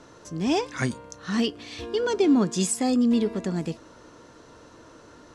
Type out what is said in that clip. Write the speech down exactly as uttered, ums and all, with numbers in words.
ですね。はい、はい、今でも実際に見ることができ